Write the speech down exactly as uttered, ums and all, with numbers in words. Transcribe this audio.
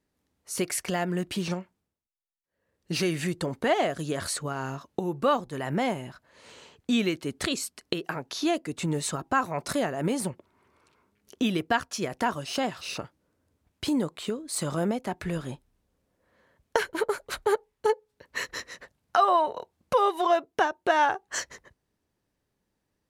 s'exclame le pigeon. « J'ai vu ton père hier soir, au bord de la mer. Il était triste et inquiet que tu ne sois pas rentré à la maison. Il est parti à ta recherche. » Pinocchio se remet à pleurer. « Oh, pauvre papa !